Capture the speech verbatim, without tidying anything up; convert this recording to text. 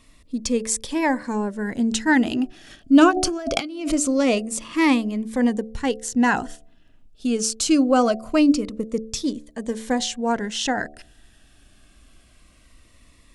He takes care, however, in turning, not to let any of his legs hang in front of the pike's mouth. He is too well acquainted with the teeth of the freshwater shark.